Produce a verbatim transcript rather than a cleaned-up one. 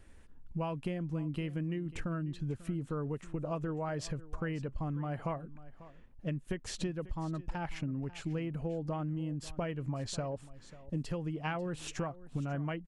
while gambling gave a new turn to the fever which would otherwise have preyed upon my heart, and fixed it upon a passion which laid hold on me in spite of myself, until the hour struck when I might